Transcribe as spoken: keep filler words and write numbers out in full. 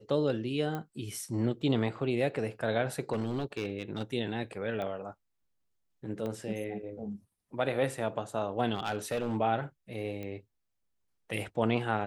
todo el día y s- no tiene mejor idea que descargarse con uno que no tiene nada que ver, la verdad. Entonces, Exacto. varias veces ha pasado. Bueno, al ser un bar, eh, te expones a